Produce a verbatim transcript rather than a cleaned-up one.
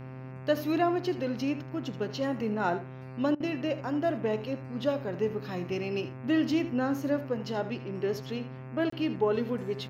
ਤਸਵੀਰਾਂ ਵਿੱਚ ਦਿਲਜੀਤ ਕੁਝ ਬੱਚਿਆਂ ਦੇ ਨਾਲ ਮੰਦਿਰ ਦੇ ਅੰਦਰ ਬਹਿ ਕੇ ਪੂਜਾ ਕਰਦੇ ਵਿਖਾਈ ਦੇ ਰਹੇ ਨੇ। ਦਿਲਜੀਤ ਨਾ ਸਿਰਫ ਪੰਜਾਬੀ ਇੰਡਸਟਰੀ ਬਲਕਿ ਬਾਲੀਵੁੱਡ ਵਿੱਚ